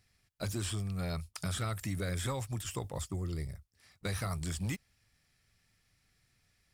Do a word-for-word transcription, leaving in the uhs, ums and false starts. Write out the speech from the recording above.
Het is een, uh, een zaak die wij zelf moeten stoppen als Noorderlingen. Wij gaan dus niet